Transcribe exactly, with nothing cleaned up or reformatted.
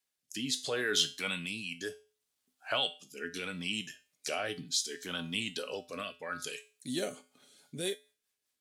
these players are going to need help. They're going to need guidance. They're going to need to open up, aren't they? Yeah. They